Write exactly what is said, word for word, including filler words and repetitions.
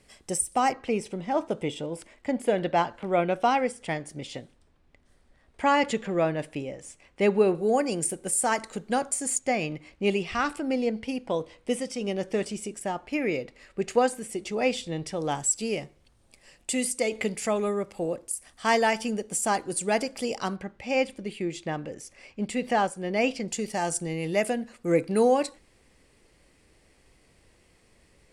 despite pleas from health officials concerned about coronavirus transmission. Prior to corona fears, there were warnings that the site could not sustain nearly half a million people visiting in a thirty-six hour period, which was the situation until last year. Two state controller reports highlighting that the site was radically unprepared for the huge numbers in two thousand eight and two thousand eleven were ignored,